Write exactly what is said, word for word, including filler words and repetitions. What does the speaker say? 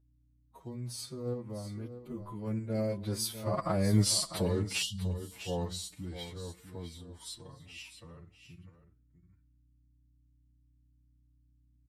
Kunze war Mitbegründer des Vereins Deutscher Forstlicher Versuchsanstalten.